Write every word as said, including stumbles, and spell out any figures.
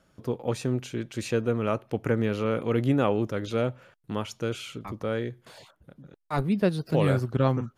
to osiem czy, czy siedem lat po premierze oryginału, także masz też tutaj... Tak, widać, że to pole. nie jest gra